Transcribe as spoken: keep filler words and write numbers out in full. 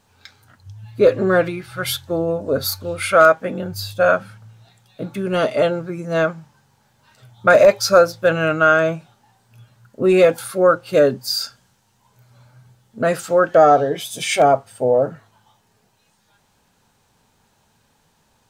getting ready for school with school shopping and stuff. I do not envy them. My ex-husband and I, we had four kids, my four daughters to shop for.